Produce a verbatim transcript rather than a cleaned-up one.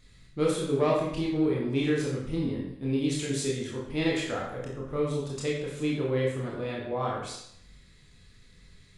Most of the wealthy people and leaders of opinion in the eastern cities were panic-struck at the proposal to take the fleet away from Atlantic waters.